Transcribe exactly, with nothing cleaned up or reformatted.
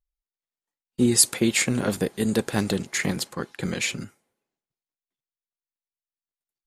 He is patron of the Independent Transport Commission.